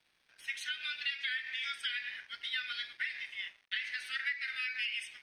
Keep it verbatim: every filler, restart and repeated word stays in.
शिक्षा मंत्री जो है टीओ साहब बतिया वाले को भेज दीजिए, इसका सर्वे करवा के इसको